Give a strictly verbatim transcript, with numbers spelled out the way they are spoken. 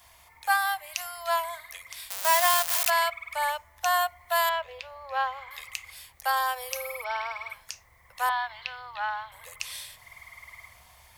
Babirua, Babirua.